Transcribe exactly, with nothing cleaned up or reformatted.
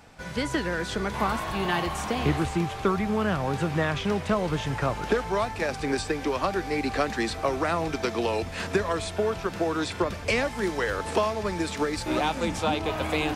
Visitors from across the United States. It received thirty-one hours of national television coverage. They're broadcasting this thing to one hundred eighty countries around the globe. There are sports reporters from everywhere following this race. The athletes like it, the fans